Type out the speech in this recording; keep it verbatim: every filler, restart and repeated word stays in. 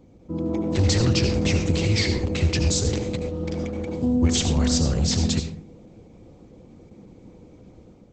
Intelligent purification kitchen sink with smart size and